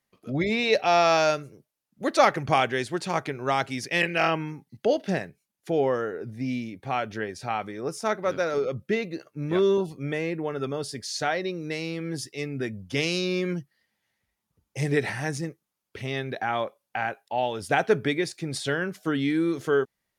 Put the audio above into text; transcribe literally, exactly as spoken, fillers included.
We um we're talking Padres, we're talking Rockies, and um bullpen for the Padres, Javi. Let's talk about that. A, a big move yep. made, one of the most exciting names in the game, and it hasn't panned out at all. Is that the biggest concern for you for